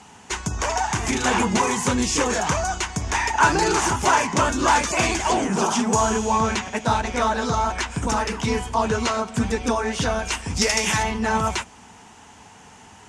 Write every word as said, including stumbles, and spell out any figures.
Feel like the world is on your shoulder. I'm in lose a fight, but life ain't over. Don't you wanna one? I thought I got a lot. Try to give all the love to the door and shots. You ain't had enough.